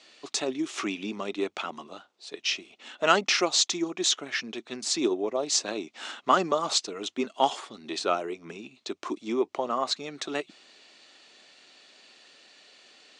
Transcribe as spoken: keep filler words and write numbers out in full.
"I'll tell you freely, my dear Pamela," said she, "and I trust to your discretion to conceal what I say. My master has been often desiring me to put you upon asking him to let